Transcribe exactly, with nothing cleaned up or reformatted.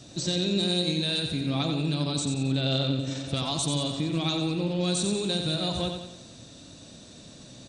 أرسلنا إلى فرعون رسولا فعصى فرعون الرسول فأخذ